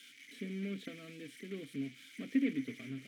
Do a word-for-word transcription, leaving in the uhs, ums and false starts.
専門者なんですけど、その、まあ、テレビとかなんか